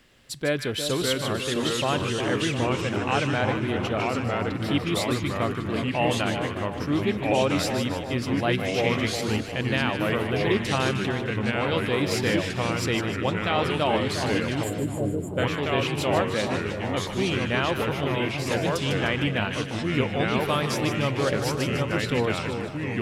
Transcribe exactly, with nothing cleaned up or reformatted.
These beds are so smart they respond to your every move and automatically adjust to keep you sleeping comfortably all night. Proven quality sleep is life-changing sleep. And now, for a limited time during the Memorial Day sale, save one thousand dollars on a new special edition smart bed, a queen now for only seventeen ninety-nine. You'll only find Sleep Number at Sleep Number stores.